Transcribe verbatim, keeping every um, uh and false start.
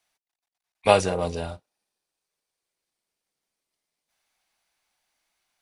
맞아, 맞아.